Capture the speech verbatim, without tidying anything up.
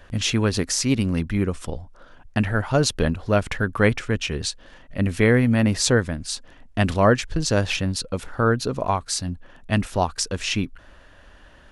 and she was exceedingly beautiful. And her husband left her great riches, and very many servants, and large possessions of herds of oxen and flocks of sheep.